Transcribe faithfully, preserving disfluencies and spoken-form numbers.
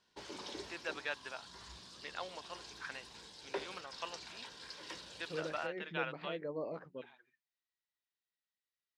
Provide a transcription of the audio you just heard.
تبدا بجد بقى من اول ما تخلص امتحانات، من اليوم اللي هتخلص فيه طب تبدا أنا بقى خايف ترجع من للدايت. حاجة بقى أكبر.